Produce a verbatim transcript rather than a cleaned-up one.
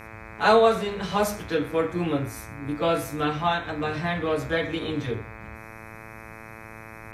I was in hospital for two months because my, my hand was badly injured.